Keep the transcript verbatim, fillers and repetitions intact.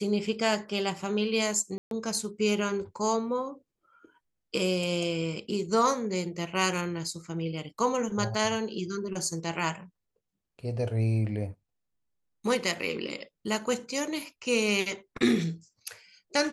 significa que las familias nunca supieron cómo eh, y dónde enterraron a sus familiares, cómo los No, mataron y dónde los enterraron. qué terrible. Muy terrible. La cuestión es que tanto